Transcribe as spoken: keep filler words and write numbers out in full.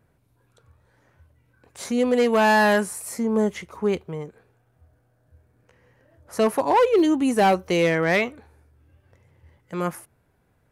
Too many wives, too much equipment. So for all you newbies out there, right? And my